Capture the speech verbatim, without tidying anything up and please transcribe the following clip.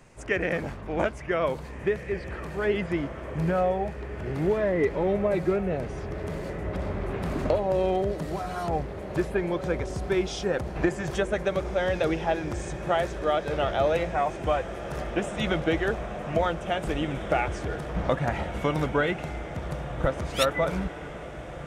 Let's get in. Let's go. This is crazy. No way. Oh my goodness. Oh, wow. This thing looks like a spaceship. This is just like the McLaren that we had in the surprise garage in our L A house, but this is even bigger, more intense, and even faster. Okay, foot on the brake, press the start button.